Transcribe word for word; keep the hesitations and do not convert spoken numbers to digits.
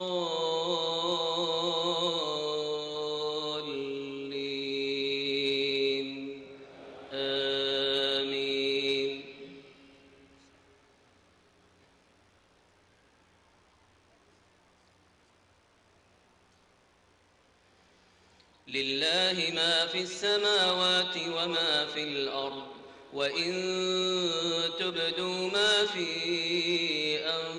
آمين. لله ما في السماوات وما في الأرض وإن تبدوا ما في أنفسكم